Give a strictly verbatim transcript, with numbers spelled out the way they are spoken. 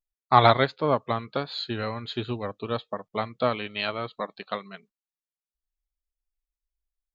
A la resta de plantes s'hi veuen sis obertures per planta alineades verticalment.